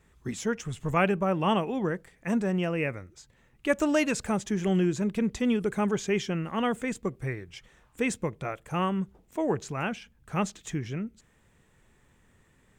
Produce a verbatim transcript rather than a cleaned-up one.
Research was provided by Lana Ulrich and Danielle Evans. Get the latest constitutional news and continue the conversation on our Facebook page, facebook.com forward slash Constitution.